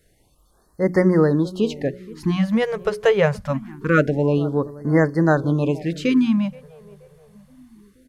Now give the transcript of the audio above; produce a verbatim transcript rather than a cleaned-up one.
Это милое местечко с неизменным постоянством радовало его неординарными развлечениями